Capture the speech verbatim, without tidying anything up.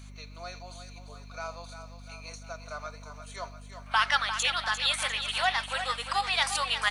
de nuevos involucrados en esta trama de corrupción. Vaca Mancheno también se refirió al acuerdo de cooperación en